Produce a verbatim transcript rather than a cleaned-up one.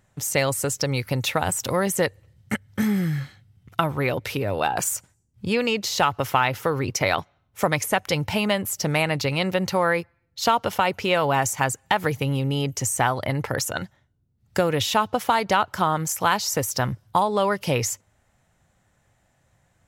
Sales system you can trust, or is it a real P O S? You need Shopify for retail. From accepting payments to managing inventory, Shopify P O S has everything you need to sell in person. Go to shopify.com slash system, all lowercase.